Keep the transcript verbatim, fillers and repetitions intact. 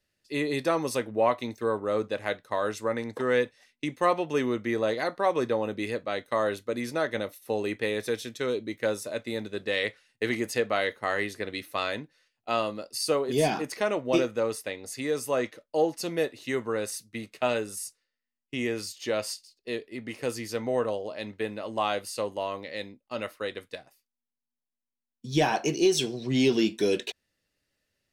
Hidan was like walking through a road that had cars running through it, he probably would be like, I probably don't want to be hit by cars, but he's not going to fully pay attention to it because at the end of the day, if he gets hit by a car, he's going to be fine. Um, so it's, yeah. it's kind of one he, of those things. He is like ultimate hubris because he is just, it, it, because he's immortal and been alive so long and unafraid of death. Yeah, it is really good